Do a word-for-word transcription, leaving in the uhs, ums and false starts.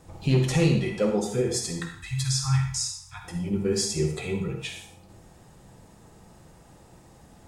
He obtained a double first in computer science at the University of Cambridge.